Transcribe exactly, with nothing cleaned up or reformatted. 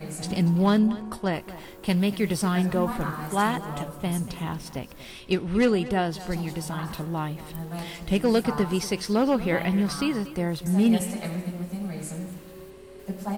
in one click can make your design go from flat to fantastic. It really does bring your design to life. Take a look at the V six logo here and you'll see that there's many